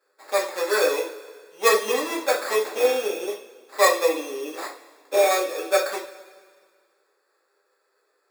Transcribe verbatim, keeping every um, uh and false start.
from Peru, remove the cocaine from the leaves, and the cocaine